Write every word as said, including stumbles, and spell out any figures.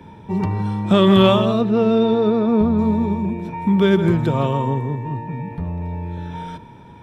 Another baby doll.